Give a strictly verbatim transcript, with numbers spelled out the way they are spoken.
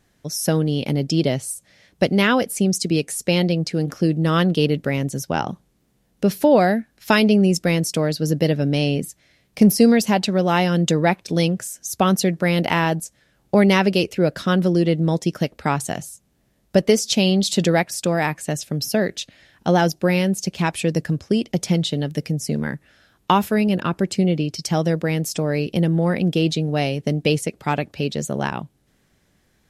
Sony, and Adidas, but now it seems to be expanding to include non-gated brands as well. Before, finding these brand stores was a bit of a maze. Consumers had to rely on direct links, sponsored brand ads, or navigate through a convoluted multi-click process. But this change to direct store access from search allows brands to capture the complete attention of the consumer, offering an opportunity to tell their brand story in a more engaging way than basic product pages allow.